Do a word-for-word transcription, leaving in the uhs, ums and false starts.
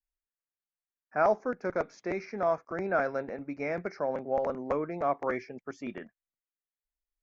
"Halford took up station off Green Island and began patrolling while unloading operations proceeded".